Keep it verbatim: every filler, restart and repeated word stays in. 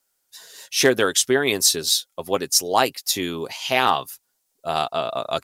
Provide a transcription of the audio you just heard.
share their experiences of what it's like to have uh, a, a